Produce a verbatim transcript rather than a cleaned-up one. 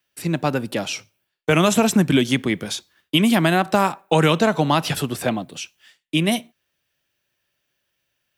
είναι πάντα δικιά σου. Περνώντας τώρα στην επιλογή που είπες, είναι για μένα από τα ωραιότερα κομμάτια αυτού του θέματος. Είναι